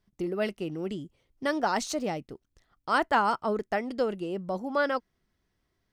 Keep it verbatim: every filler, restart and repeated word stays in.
ತಿಳುವಳಿಕೆ ನೋಡಿ ನಂಗ್ ಆಶ್ಚರ್ಯ ಆಯ್ತು. ಆತ ಅವ್ರ್ ತಂಡದೋರ್ಗೆ ಬಹುಮಾನ